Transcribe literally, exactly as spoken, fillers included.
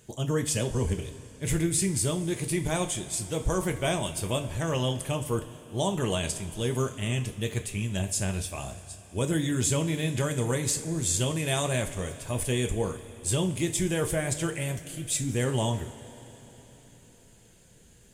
Underage sale prohibited. Introducing Zone Nicotine Pouches, the perfect balance of unparalleled comfort, longer-lasting flavor, and nicotine that satisfies. Whether you're zoning in during the race or zoning out after a tough day at work, Zone gets you there faster and keeps you there longer.